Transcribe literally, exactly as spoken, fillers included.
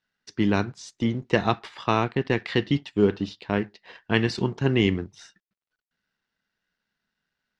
Bilanz dient der Abfrage der Kreditwürdigkeit eines Unternehmens.